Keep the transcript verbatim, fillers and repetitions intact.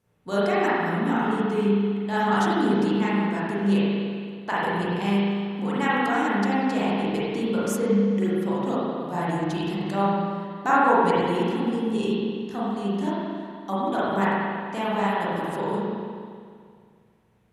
Với các mạch máu nhỏ li ti, đòi hỏi rất nhiều kỹ năng và kinh nghiệm. Tại bệnh viện E, mỗi năm có hàng trăm trẻ bị bệnh tim bẩm sinh được phẫu thuật và điều trị thành công, bao gồm bệnh lý thông liên nhĩ, thông liên thất, ống động mạch, teo van động mạch phổi.